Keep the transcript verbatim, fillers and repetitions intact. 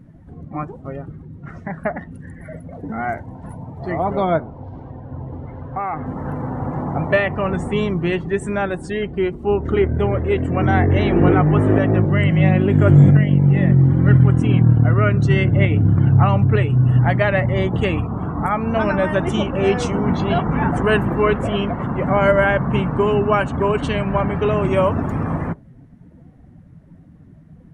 Moi, oh yeah. Alright. All good. Ah. I'm back on the scene, bitch. This is not a secret. Full clip, don't itch when I aim. When I bust it at the brain, yeah, look at the screen, yeah. Red fourteen, I run J A. I don't play. I got an A K. I'm known as a T H U G. It's Red fourteen. The R I P. Go watch, go chain, want me glow, yo.